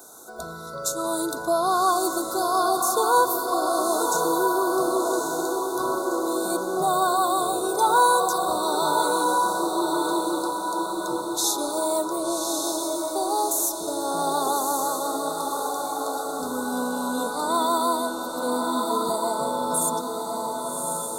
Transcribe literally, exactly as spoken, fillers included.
Joined by the gods of fortune, midnight and high, sharing the sky, we have been blessed.